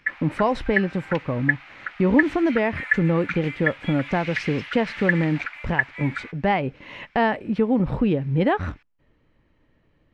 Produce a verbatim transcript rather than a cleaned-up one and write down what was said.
om valspelen te voorkomen. Jeroen van den Berg, toernooidirecteur van het Tata Steel Chess Tournament, praat ons bij. Uh, Jeroen, goedemiddag.